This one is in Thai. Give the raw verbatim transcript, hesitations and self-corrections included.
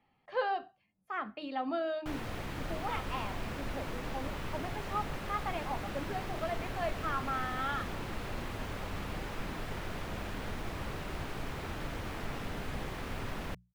คือสามปีแล้วมึงกูว่าแอบคือผมเขาเขาไม่ค่อยชอบกล้าแสดงออกกับเพื่อนๆกูก็เลยไม่เคยพามา